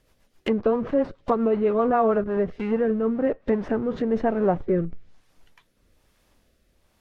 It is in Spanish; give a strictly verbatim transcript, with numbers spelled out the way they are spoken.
Entonces, cuando llegó la hora de decidir el nombre, pensamos en esa relación.